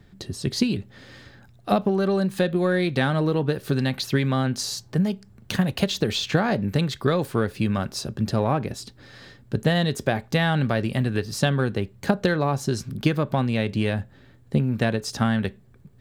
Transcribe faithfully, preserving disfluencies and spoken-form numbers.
to succeed. Up a little in February, down a little bit for the next three months. Then they kind of catch their stride and things grow for a few months up until August. But then it's back down, and by the end of the December, they cut their losses and give up on the idea, thinking that it's time to